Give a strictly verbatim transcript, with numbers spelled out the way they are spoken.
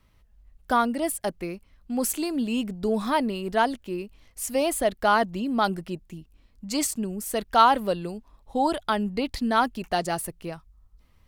ਕਾਂਗਰਸ ਅਤੇ ਮੁਸਲਿਮ ਲੀਗ ਦੋਹਾਂ ਨੇ ਰਲ ਕੇ ਸਵੈ ਸਰਕਾਰ ਦੀ ਮੰਗ ਕੀਤੀ, ਜਿਸ ਨੂੰ ਸਰਕਾਰ ਵੱਲੋਂ ਹੋਰ ਅਣਡਿੱਠ ਨਾ ਕੀਤਾ ਜਾ ਸਕਿਆ।